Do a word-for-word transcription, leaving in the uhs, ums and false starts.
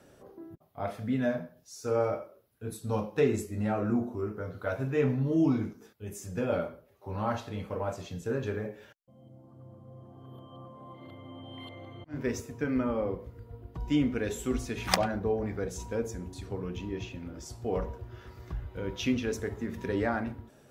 Ar fi bine să îți notezi din ea lucruri, pentru că atât de mult îți dă cunoaștere, informație și înțelegere. Am investit în uh, timp, resurse și bani în două universități, în psihologie și în sport, uh, cinci respectiv trei ani.